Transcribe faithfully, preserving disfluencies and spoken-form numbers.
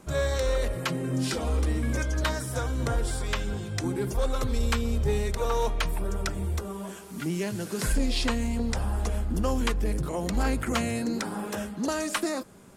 Surely goodness and mercy would they follow me, they go. Follow me, go. Me I no go see shame. No headache or migraine. My step